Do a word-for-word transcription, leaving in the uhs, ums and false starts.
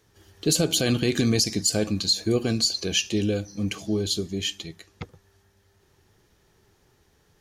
Deshalb seien regelmäßige Zeiten des Hörens, der Stille und Ruhe so wichtig.